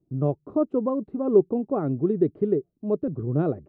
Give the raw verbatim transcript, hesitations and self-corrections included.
ନଖ ଚୋବାଉଥିବା ଲୋକଙ୍କ ଆଙ୍ଗୁଳି ଦେଖିଲେ ମୋତେ ଘୃଣା ଲାଗେ।